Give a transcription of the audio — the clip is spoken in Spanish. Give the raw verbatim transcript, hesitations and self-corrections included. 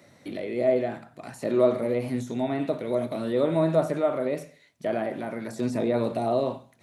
y la idea era hacerlo al revés en su momento, pero bueno, cuando llegó el momento de hacerlo al revés, ya la, la relación se había agotado